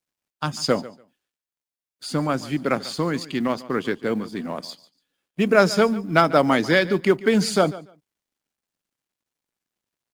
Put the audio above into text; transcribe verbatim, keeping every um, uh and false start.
ação. São as vibrações que nós projetamos em nós. Vibração nada mais é do que o pensamento.